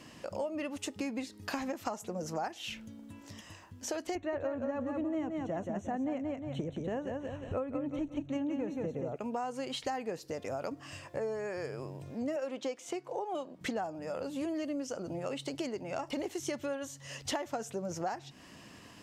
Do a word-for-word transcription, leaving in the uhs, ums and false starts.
on bir buçuk gibi bir kahve faslımız var. Sonra tekrar örgüler bugün ne yapacağız? Mesela ne, ne yapacağız? Örgünün tekniklerini gösteriyorum. Bazı işler gösteriyorum. Ee, ne öreceksek onu planlıyoruz. Yünlerimiz alınıyor, işte geliniyor. Teneffüs yapıyoruz. Çay faslımız var.